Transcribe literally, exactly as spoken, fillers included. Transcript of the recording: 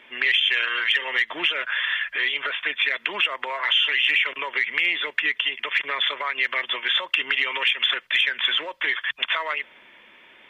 mieście w Zielonej Górze. Inwestycja duża, bo aż sześćdziesiąt nowych miejsc opieki, dofinansowanie bardzo wysokie, milion osiemset tysięcy złotych. Cała